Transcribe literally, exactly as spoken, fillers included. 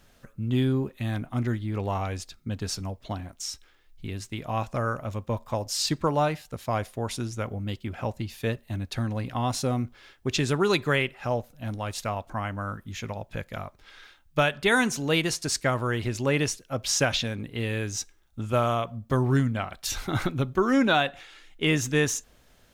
New and Underutilized Medicinal Plants. He is the author of a book called Super Life, The Five Forces That Will Make You Healthy, Fit, and Eternally Awesome, which is a really great health and lifestyle primer you should all pick up. But Darren's latest discovery, his latest obsession is the Baru nut. The Baru nut is this